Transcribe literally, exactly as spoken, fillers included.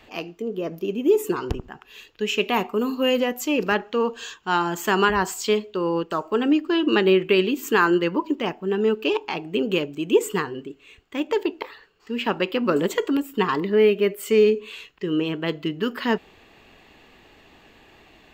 একদিন গ্যাপ দিয়ে দিয়ে স্নান দিতাম। তো সেটা এখনও হয়ে যাচ্ছে। এবার তো সামার আসছে, তো তখন আমি ওকে মানে ডেলি স্নান দেবো, কিন্তু এখন আমি ওকে একদিন গ্যাপ দিয়ে দিয়ে স্নান দিই, তাই তো বেটা? তুমি সবাইকে বলেছো তোমার স্নান হয়ে গেছে, তুমি এবার দুধু খাবে।